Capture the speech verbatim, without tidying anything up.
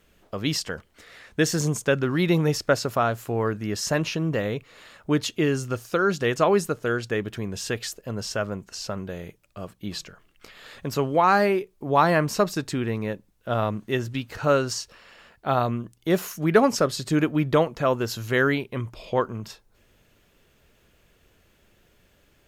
of Easter. This is instead the reading they specify for the Ascension Day, which is the Thursday. It's always the Thursday between the sixth and the seventh Sunday of Easter. And so why why I'm substituting it um, is because um, if we don't substitute it, we don't tell this very important